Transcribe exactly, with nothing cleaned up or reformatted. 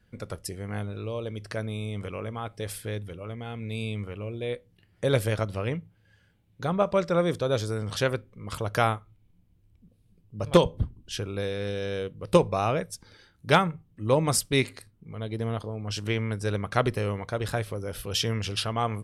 את התקציבים האלה לא למתקנים, ולא למעטפת, ולא למאמנים, ולא לאלף ואחד דברים. גם בהפועל תל אביב, אתה יודע שזה נחשבת מחלקה בטופ של, בטופ בארץ, גם לא מספיק, בוא נגיד אם אנחנו משווים את זה למכבי תל אביב, מכבי חיפה, זה הפרשים של שמם